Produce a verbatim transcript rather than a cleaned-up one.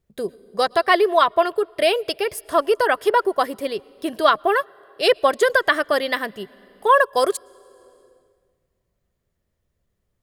ତୁ ଗତକାଲି ମୁଁ ଆପଣଙ୍କୁ ଟ୍ରେନ୍ ଟିକେଟ୍ ସ୍ଥଗିତ ରଖିବାକୁ କହିଥିଲି, କିନ୍ତୁ ଆପଣ ଏ ପର୍ଯ୍ୟନ୍ତ ତାହା କରିନାହାନ୍ତି, କ'ଣ କରୁ